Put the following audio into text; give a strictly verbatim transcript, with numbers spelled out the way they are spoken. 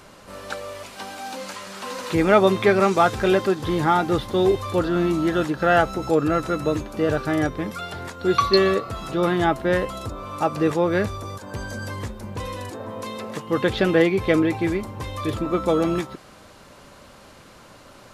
Camera bump की अगर हम बात कर ले तो जी हाँ दोस्तों, ऊपर जो ये जो दिख रहा है आपको कॉर्नर पे बम्प दे रखा है यहाँ पे, तो इससे जो है यहाँ पे आप देखोगे तो प्रोटेक्शन रहेगी कैमरे की भी, तो इसमें कोई प्रॉब्लम नहीं।